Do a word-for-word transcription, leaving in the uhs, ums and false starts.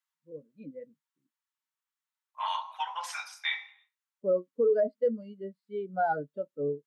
ゴールに入れるっていう。ああ、転がすんですね。転がしてもいいですし、まあちょっと